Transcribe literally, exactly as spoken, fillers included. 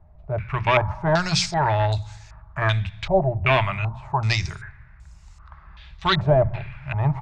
that provide fairness for all and total dominance for neither. For example, an